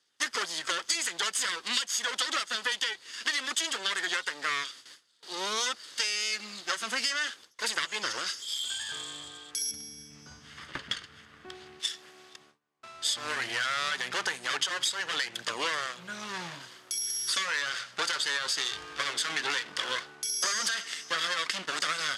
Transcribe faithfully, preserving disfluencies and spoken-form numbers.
一個二個應承咗之後，唔係遲到早都係瞓飛機。你哋有冇尊重我哋嘅約定㗎？我哋有瞓飛機咩？好似打邊爐啦。Sorry 啊，人哥突然有 job， 所以我嚟唔到啊。No。Sorry 啊，補習社有事，我同心月都嚟唔到啊。喂，安仔，又喺我傾保單啊。